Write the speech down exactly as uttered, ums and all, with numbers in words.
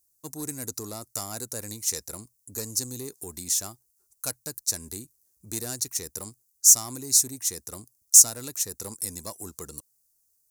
ബ്രഹ്മപൂരിനടുത്തുള്ള താരതരണി ക്ഷേത്രം, ഗഞ്ചമിലെ ഒഡീഷ, കട്ടക് ചണ്ഡി, ബിരാജ ക്ഷേത്രം, സാമലേശ്വരി ക്ഷേത്രം, സരള ക്ഷേത്രം എന്നിവ ഉൾപ്പെടുന്നു.